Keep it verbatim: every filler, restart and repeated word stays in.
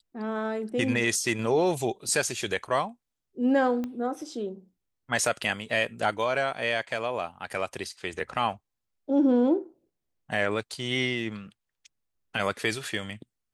Ah, E entendi. nesse novo, você assistiu The Crown? Não, não assisti. Mas sabe quem é a mi- é, agora é aquela lá, aquela atriz que fez The Crown? Uhum. É ela que, ela que fez o filme.